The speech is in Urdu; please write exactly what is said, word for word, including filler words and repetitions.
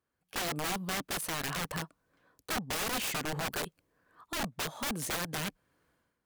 کہ میں واپس آ رہا تھا تو بارش شروع ہو گئی اور بہت زیادہ